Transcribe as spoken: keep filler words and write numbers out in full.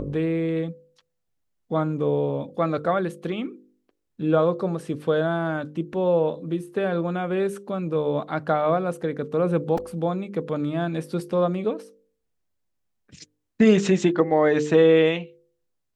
de cuando, cuando acaba el stream, lo hago como si fuera tipo, ¿viste alguna vez cuando acababan las caricaturas de Bugs Bunny que ponían "Esto es todo, amigos"? Sí, sí, sí, como ese,